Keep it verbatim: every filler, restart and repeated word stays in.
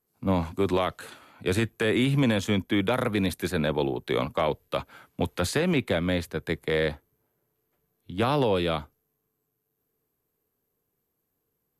No, good luck. Ja sitten ihminen syntyy darwinistisen evoluution kautta, mutta se, mikä meistä tekee jaloja